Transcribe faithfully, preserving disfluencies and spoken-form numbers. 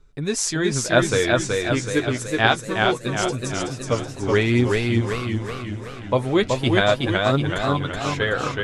In this series of essays, essays, he exhibits admirable instances of grave humor, of which he had an uncommon share.